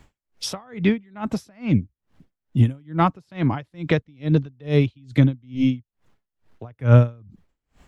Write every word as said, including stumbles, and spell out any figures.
sorry, dude, you're not the same. You know, you're not the same. I think at the end of the day, he's going to be like a